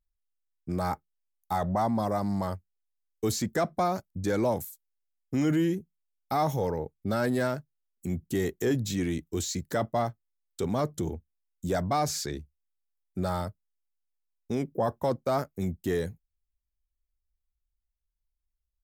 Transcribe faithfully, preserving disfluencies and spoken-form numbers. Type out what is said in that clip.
na agba mara mma. Osikapa jollof, nri ahụrụ n'anya nke ejiri osikapa, tomato, yabasị na ngwakọta nke